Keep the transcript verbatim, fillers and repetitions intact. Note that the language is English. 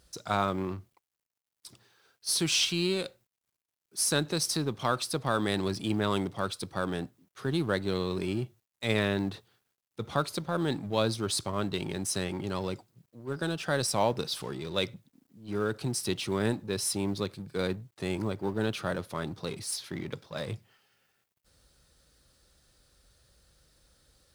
Um, so she sent this to the Parks Department, was emailing the Parks Department pretty regularly, and the Parks Department was responding and saying, you know, like, we're going to try to solve this for you. Like, you're a constituent. This seems like a good thing. Like, we're going to try to find place for you to play.